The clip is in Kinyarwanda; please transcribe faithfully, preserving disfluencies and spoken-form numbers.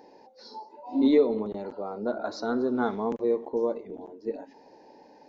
Iyo umunyarwanda asanze nta mpamvu yo kuba impunzi afite